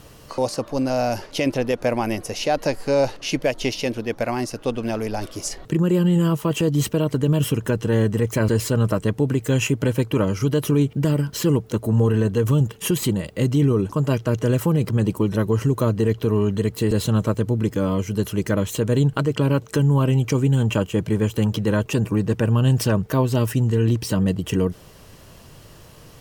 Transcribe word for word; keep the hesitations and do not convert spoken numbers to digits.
că o să pună centre de permanență și iată că și pe acest centru de permanență tot dumnealui l-a închis. Primăria Nenea face disperate demersuri către Direcția de Sănătate Publică și Prefectura Județului, dar se luptă cu morile de vânt, susține edilul. Contactat telefonic, medicul Dragoș Luca, directorul Direcției de Sănătate Publică a Județului Caraș-Severin, a declarat că nu are nicio vină în ceea ce privește închiderea centrului de permanență, cauza fiind lipsa medicilor.